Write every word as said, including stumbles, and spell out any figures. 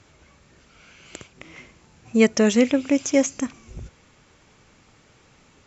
я тоже люблю тесто